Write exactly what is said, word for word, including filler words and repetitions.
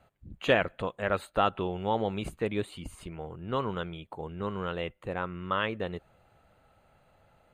Certo, era stato un uomo misteriosissimo, non un amico, non una lettera, mai da nessuno.